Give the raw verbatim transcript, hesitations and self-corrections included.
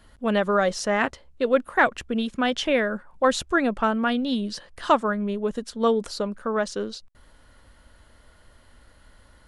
Whenever I sat, it would crouch beneath my chair, or spring upon my knees, covering me with its loathsome caresses.